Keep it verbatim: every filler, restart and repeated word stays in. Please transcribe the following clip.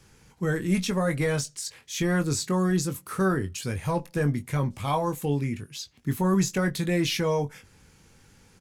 where each of our guests share the stories of courage that helped them become powerful leaders. Before we start today's show,